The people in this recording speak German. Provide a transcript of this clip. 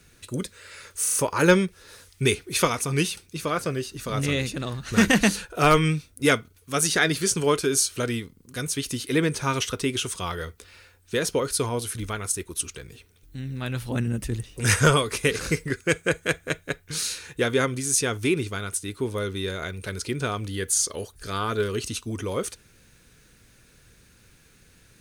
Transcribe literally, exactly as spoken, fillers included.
gut. Vor allem, nee, ich verrate es noch nicht. Ich verrate es noch nicht. Ich verrate es nee, noch nicht. Genau. Nein. ähm, ja, was ich eigentlich wissen wollte, ist, Vladi, ganz wichtig, elementare strategische Frage. Wer ist bei euch zu Hause für die Weihnachtsdeko zuständig? Meine Freunde natürlich. Okay. Ja, wir haben dieses Jahr wenig Weihnachtsdeko, weil wir ein kleines Kind haben, die jetzt auch gerade richtig gut läuft.